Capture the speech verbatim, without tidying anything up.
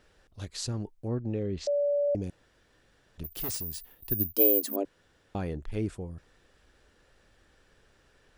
like some ordinary man to kisses to the deeds what I and pay for.